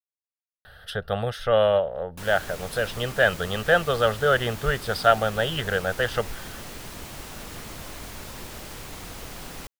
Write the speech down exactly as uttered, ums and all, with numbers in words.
Чи тому що, бляха, ну це ж Nintendo. Nintendo завжди орієнтується саме на ігри, на те, щоб